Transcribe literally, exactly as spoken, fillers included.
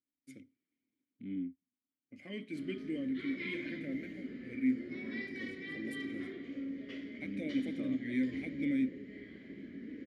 امم فتحاول تثبت له يعني كده اي حاجه تعملها وريني عملت كذا خلصت كذا حتى لفتره معينه لحد ما